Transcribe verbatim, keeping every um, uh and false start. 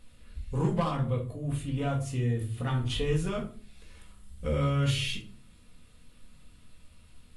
rubarbă cu filiație franceză uh, și